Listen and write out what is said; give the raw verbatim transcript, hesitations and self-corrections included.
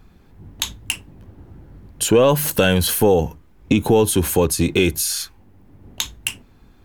twelve times four equal to forty-eight.